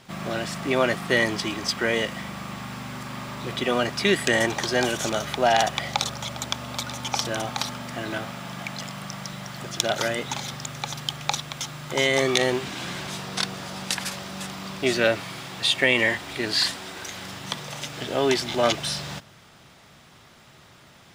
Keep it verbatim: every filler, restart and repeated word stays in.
You want, to, you want it thin so you can spray it, but you don't want it too thin because then it'll come out flat. So, I don't know. That's about right. And then use a, a strainer because there's always lumps